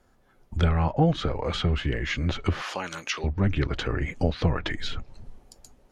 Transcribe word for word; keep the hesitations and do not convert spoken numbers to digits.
There are also associations of financial regulatory authorities.